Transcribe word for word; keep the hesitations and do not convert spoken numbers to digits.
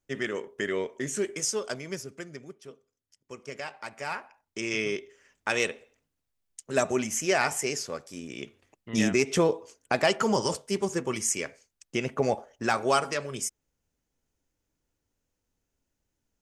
Eh, pero, pero eso, eso a mí me sorprende mucho, porque acá, acá, Ujú. eh, a ver, la policía hace eso aquí. Y de Ya. hecho, acá hay como dos tipos de policía. Tienes como la guardia municipal